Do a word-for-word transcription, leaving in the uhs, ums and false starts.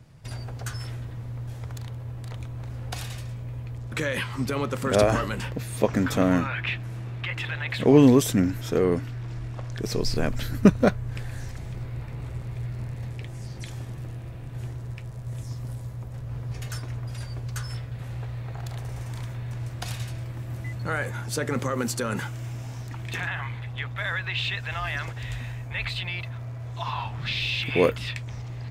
Okay, I'm done with the first ah, apartment. The fucking time. Get to the next I wasn't listening, so guess what's happened. Alright, second apartment's done. Damn, you're better at this shit than I am. Next you need... Oh, shit. What?